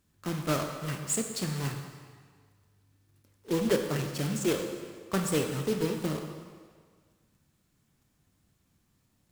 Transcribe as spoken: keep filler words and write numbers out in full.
con vợ lại rất chăm làm. Uống được vài chén rượu, con rể nói với bố vợ: